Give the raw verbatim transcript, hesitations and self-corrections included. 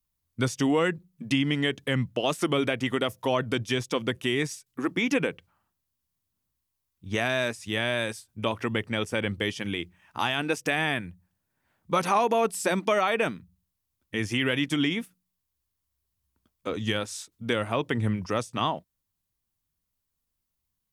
The steward, deeming it impossible that he could have caught the gist of the case, repeated it. Yes, yes, Doctor Bicknell said impatiently. I understand. But how about Semper Idem? Is he ready to leave? Uh, yes, they're helping him dress now.